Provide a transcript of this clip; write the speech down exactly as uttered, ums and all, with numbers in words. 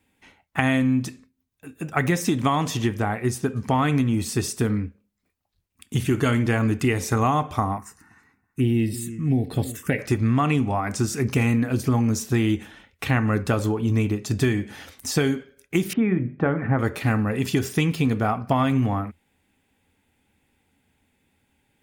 And I guess the advantage of that is that buying a new system, if you're going down the D S L R path, is more cost effective money-wise, as again, as long as the camera does what you need it to do. So if you don't have a camera, if you're thinking about buying one,